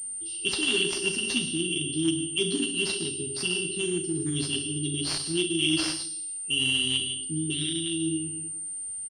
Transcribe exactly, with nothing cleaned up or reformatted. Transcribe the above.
It's funny, it's, it's actually being a good, a good aspect of someone coming from who is like one of the most scrutiniest, uh, non